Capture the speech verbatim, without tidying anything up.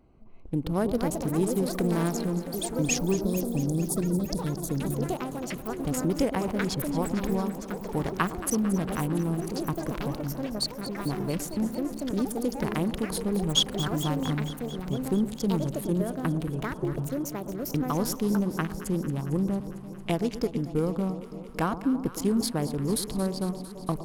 Nimmt heute das Theresius-Gymnasium im Schulbericht von neunzehnhundertdreizehn an. Das mittelalterliche Pfortentor wurde achtzehnhunderteinundneunzig abgebrochen. Nach Westen schließt sich der eindrucksvolle Löschgrabenwall an, der fünfzehnhundertfünf angelegt wurde. Im ausgehenden achtzehnten Jahrhundert errichteten Bürger Garten- bzw. Lusthäuser auf